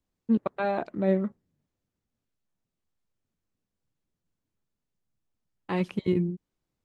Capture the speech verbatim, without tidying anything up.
آه، ايوه. اكيد.